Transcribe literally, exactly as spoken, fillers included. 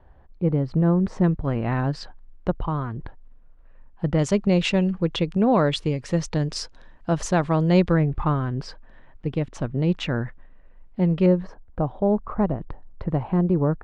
It is known simply as the pond, a designation which ignores the existence of several neighboring ponds, the gifts of nature, and gives the whole credit to the handiwork